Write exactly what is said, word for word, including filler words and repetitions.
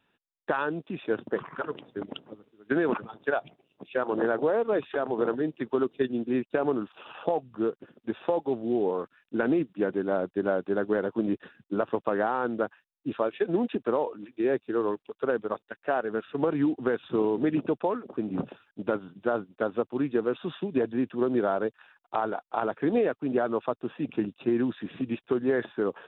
tanti si aspettano, mi sembra ragionevole, ma anche là siamo nella guerra e siamo veramente quello che gli inglesi chiamano il fog, the fog of war, la nebbia della, della, della guerra, quindi la propaganda, i falsi annunci, però l'idea è che loro potrebbero attaccare verso Mariu, verso Melitopol, quindi da, da, da Zaporizia verso sud e addirittura mirare alla, alla Crimea, quindi hanno fatto sì che, che i russi si distogliessero